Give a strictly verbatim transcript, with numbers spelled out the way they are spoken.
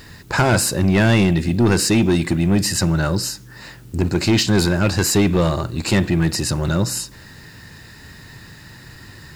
Pas and yayin, if you do haseba, you could be mitzi someone else. The implication is without haseba, you can't be mitzi someone else.